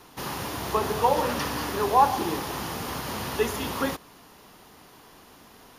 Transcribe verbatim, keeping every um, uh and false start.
But the goalies, they're watching it. They see quick